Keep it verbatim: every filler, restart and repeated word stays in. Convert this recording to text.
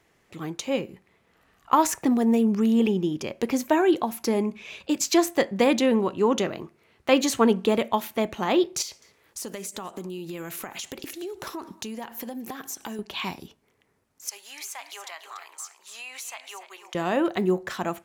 Line two, ask them when they really need it, because very often it's just that they're doing what you're doing. They just want to get it off their plate, so they start the new year afresh. But if you can't do that for them, that's okay. So you set your deadlines, you set your window and your cutoff